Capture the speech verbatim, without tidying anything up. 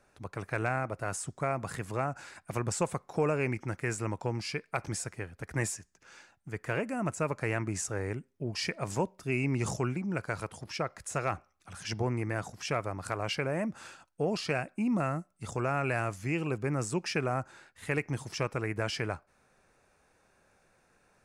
בכלכלה, בתעסוקה, בחברה, אבל בסוף הכל הרי מתנקז למקום שאת מסקרת, הכנסת. וכרגע המצב הקיים בישראל הוא שאבות טריים יכולים לקחת חופשה קצרה על חשבון ימי החופשה והמחלה שלהם, או שהאימא יכולה להעביר לבן הזוג שלה חלק מחופשת הלידה שלה.